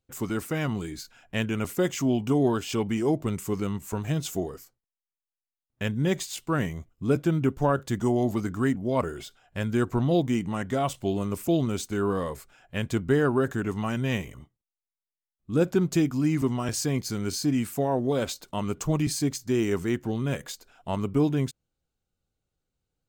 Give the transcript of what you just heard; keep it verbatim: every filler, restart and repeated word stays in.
for their families, and an effectual door shall be opened for them from henceforth. And next spring, let them depart to go over the great waters, and there promulgate my gospel and the fullness thereof, and to bear record of my name. Let them take leave of my saints in the city far west on the twenty-sixth day of April next, on the buildings